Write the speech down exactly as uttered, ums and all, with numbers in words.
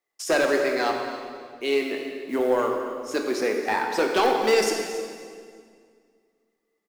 set everything up in your SimpliSafe app. So don't miss